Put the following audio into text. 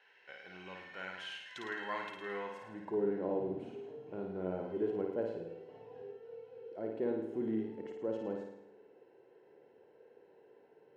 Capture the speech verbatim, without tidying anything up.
in a lot of bands, touring around the world, recording albums, and uh, it is my passion. I can't fully express myself.